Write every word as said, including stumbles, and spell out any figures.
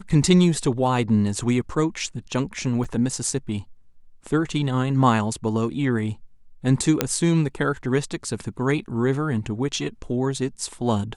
continues to widen as we approach the junction with the Mississippi, thirty-nine miles below Erie, and to assume the characteristics of the great river into which it pours its flood.